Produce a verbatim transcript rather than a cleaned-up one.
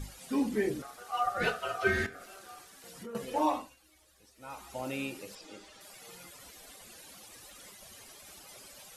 Stupid. You're fucked. It's not funny. It's, it's